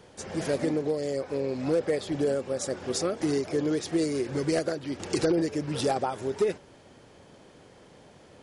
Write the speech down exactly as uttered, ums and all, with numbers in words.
Il fait que nous avons moins perçu de un virgule cinq pour cent et que nous espérons, bien entendu, étant donné que le budget n'a pas voté,